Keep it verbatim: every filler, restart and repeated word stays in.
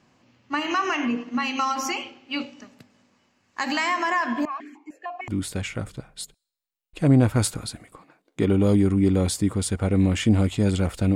महिमा मंडित, महिमाओं से युक्त। अगला है हमारा अभ्यास। इसका دوستش رفته است. کمی نفس تازه می‌کند. گلولای روی لاستیک و سپر ماشین حاکی از رفتن